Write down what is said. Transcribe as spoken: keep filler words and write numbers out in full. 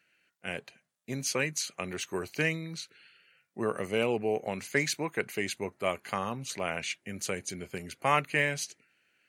at insights underscore things. We're available on Facebook at facebook.com slash insights into things podcast.